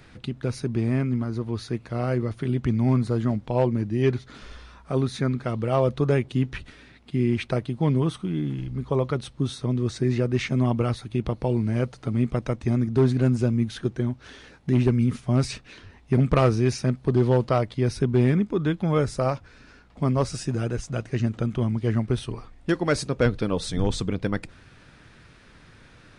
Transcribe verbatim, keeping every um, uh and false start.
a equipe da C B N, mas a você, Caio, a Felipe Nunes, a João Paulo Medeiros, a Luciano Cabral, a toda a equipe que está aqui conosco, e me coloco à disposição de vocês, já deixando um abraço aqui para Paulo Neto, também para Tatiana, dois grandes amigos que eu tenho desde a minha infância, e é um prazer sempre poder voltar aqui à C B N e poder conversar com a nossa cidade, a cidade que a gente tanto ama, que é João Pessoa. E eu começo então perguntando ao senhor sobre um tema que